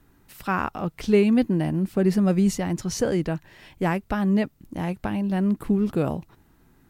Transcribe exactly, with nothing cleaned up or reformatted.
fra at claime den anden, for ligesom at vise, at jeg er interesseret i dig. Jeg er ikke bare nem, jeg er ikke bare en eller anden cool girl.